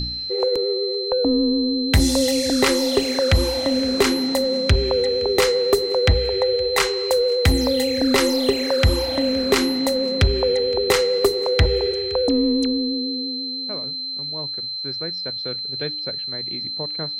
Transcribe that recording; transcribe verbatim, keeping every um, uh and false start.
Hello, and welcome to this latest episode of the Data Protection Made Easy podcast,